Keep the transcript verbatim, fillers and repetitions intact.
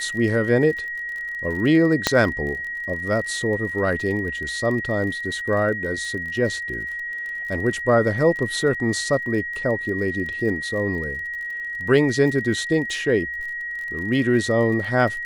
text we have in it a real example of that sort of writing which is sometimes described as suggestive, and which, by the help of certain subtly calculated hints only, brings into distinct shape the reader's own half